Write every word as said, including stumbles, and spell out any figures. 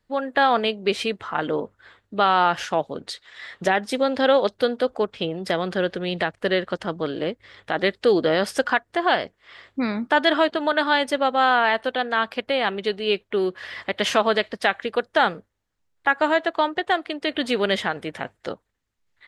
জীবনটা অনেক বেশি ভালো বা সহজ। যার জীবন ধরো অত্যন্ত কঠিন, যেমন ধরো তুমি ডাক্তারের কথা বললে, তাদের তো উদয়স্ত খাটতে হয়। হুম। তাদের হয়তো মনে হয় যে বাবা, এতটা না খেটে আমি যদি একটু একটা সহজ একটা চাকরি করতাম, টাকা হয়তো কম পেতাম কিন্তু একটু জীবনে শান্তি থাকতো।